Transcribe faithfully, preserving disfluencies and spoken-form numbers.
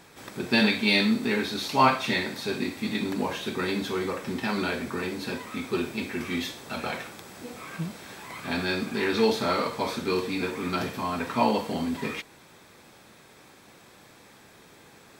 But then again, there is a slight chance that if you didn't wash the greens or you got contaminated greens, that you could have introduced a bug. And then there is also a possibility that we may find a coliform infection.